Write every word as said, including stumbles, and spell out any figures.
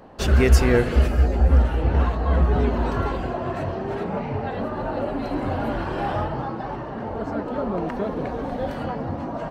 She gets here.